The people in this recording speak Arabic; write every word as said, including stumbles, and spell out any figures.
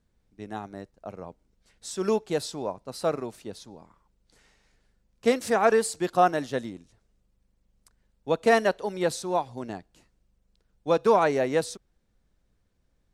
بنعمة الرب. سلوك يسوع، تصرف يسوع. كان في عرس بقانا الجليل، وكانت أم يسوع هناك، ودعي يسوع